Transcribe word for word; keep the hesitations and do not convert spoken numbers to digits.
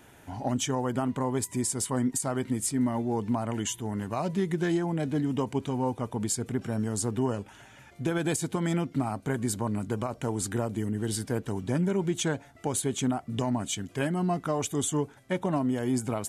On će ovaj dan provesti sa svojim savjetnicima u odmaralištu u Nevadi, gde je u nedelju doputovao kako bi se pripremio za duel. devedesetominutna predizborna debata u zgradi Univerziteta u Denveru biće posvećena domaćim temama kao što su ekonomija i zdravstvo.